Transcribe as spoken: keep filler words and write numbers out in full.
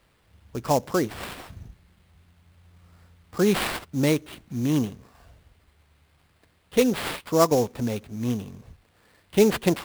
we call priests. Priests make meaning. Kings struggle to make meaning. Kings can